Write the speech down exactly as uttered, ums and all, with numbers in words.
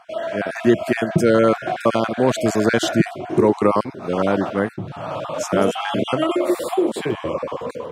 Egyébként talán most ez az esti program, de várjuk meg. Száz